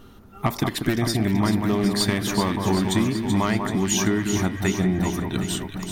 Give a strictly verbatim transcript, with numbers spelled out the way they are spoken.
After experiencing a mind-blowing sexual orgy, Mike was sure he had taken an overdose.